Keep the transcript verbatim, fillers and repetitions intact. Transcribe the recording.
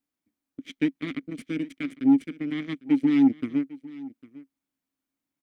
Už teď ta atmosférická stanice pomáhá k poznání toho,